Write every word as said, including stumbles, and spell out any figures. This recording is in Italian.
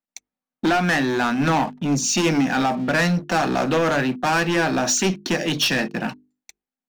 La mella no insieme alla brenta, la dora riparia, la secchia eccetera.